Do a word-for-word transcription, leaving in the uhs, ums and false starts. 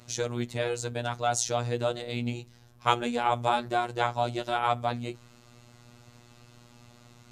شروع ترز به نقل از شاهدان عینی، حمله اول در دقایق اول یک